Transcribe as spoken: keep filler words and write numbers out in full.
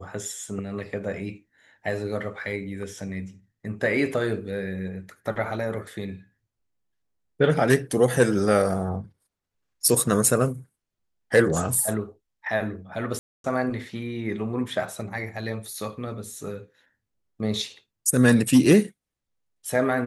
وحاسس ان انا كده ايه، عايز اجرب حاجه جديده السنه دي. انت ايه طيب، آه، تقترح عليا اروح فين؟ اقترح عليك تروح السخنة مثلا. حلوة ها؟ حلو حلو حلو، بس سامع ان في الامور مش احسن حاجه حاليا في السخنه، بس آه، ماشي. سامع ان في ايه؟ سامع